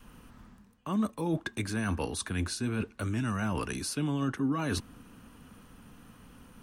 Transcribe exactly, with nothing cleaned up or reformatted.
Unoaked examples can exhibit a minerality similar to riesling.